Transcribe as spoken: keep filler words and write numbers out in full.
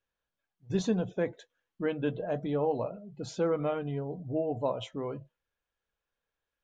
This in effect rendered Abiola the ceremonial war viceroy.